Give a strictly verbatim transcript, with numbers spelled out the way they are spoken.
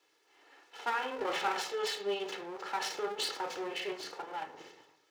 Find the fastest way to Customs Operations Command.